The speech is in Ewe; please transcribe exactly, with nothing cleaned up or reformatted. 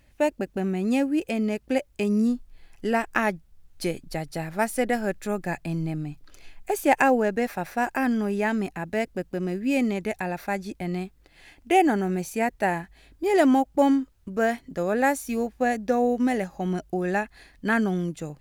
ƒe kpekpeme nye wuiene kple enyi la adze dzadza va se ɖe ɣetrɔ ga ene me. Esia awɔe be fafa anɔ yame abe kpekpeme wuiene ɖe alafadzi ene. Ɖe nɔnɔme sia ta, míele mɔ kpɔm be dɔwɔla siwo ƒe dɔwo mele xɔme o la nanɔ ŋudzɔ.